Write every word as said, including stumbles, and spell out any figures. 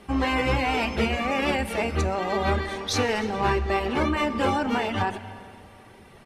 de fecior și noi pe lume dorm mai rar.